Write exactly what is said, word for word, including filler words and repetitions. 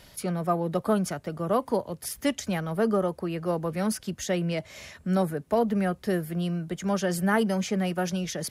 Funkcjonowało do końca tego roku. Od stycznia nowego roku jego obowiązki przejmie nowy podmiot. W nim być może znajdą się najważniejsze